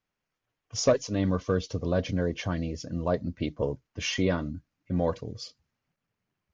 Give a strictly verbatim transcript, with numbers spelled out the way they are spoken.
The site's name refers to the legendary Chinese enlightened people, the Xi'an Immortals.